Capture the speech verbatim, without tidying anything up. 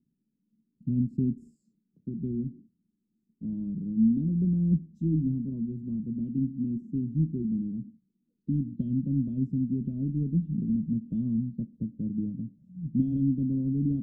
Handshakes होते हुए। और मैन ऑफ द मैच यहाँ पर ऑब्वियस बात है बैटिंग में से ही कोई बनेगा। टी बैंटन बाईस रन किए थे, आउट हुए थे, लेकिन अपना काम तब तक कर दिया था। नया रैंकिंग टेबल ऑलरेडी